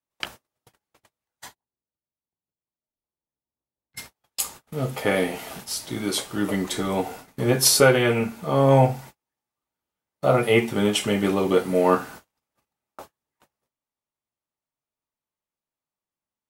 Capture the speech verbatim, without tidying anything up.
Okay, let's do this grooving tool. And it's set in, oh, about an eighth of an inch, maybe a little bit more.